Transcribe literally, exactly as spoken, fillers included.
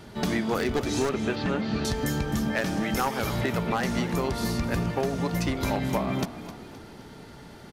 We were able to grow the business, and we now have a fleet of nine vehicles and a whole good team of uh,